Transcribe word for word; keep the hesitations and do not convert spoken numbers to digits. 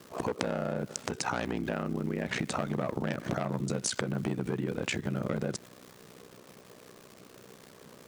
put uh, the timing down when we actually talk about ramp problems. That's going to be the video that you're going to, or that's